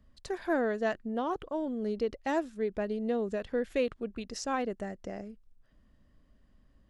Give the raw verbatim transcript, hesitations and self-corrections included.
to her that not only did everybody know that her fate would be decided that day,